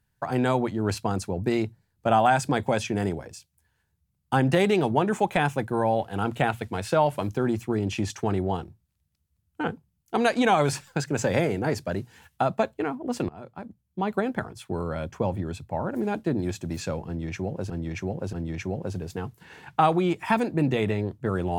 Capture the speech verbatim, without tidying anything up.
I know what your response will be, but I'll ask my question anyways. I'm dating a wonderful Catholic girl, and I'm Catholic myself. I'm thirty-three and she's twenty-one. All right. I'm not, you know, I was, I was going to say, hey, nice, buddy. Uh, but, you know, listen, I, I, my grandparents were uh, twelve years apart. I mean, that didn't used to be so unusual, as unusual, as unusual as it is now. Uh, we haven't been dating very long.